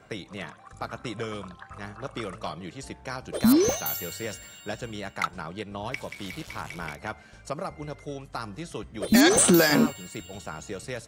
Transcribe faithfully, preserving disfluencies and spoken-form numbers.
ติเนี่ยปกติเดิมนะเมื่อปีก่อนๆมันอยู่ที่ สิบเก้าจุดเก้า องศาเซลเซียสและจะมีอากาศหนาวเย็นน้อยกว่าปีที่ผ่านมาครับสำหรับอุณหภูมิต่ำที่สุดอยู่ที่ เก้าถึงสิบ องศาเซลเซียส